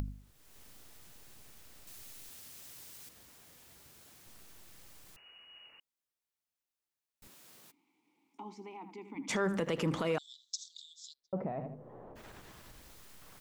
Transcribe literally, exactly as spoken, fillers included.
Oh, so they have different turf that they can play on. Okay.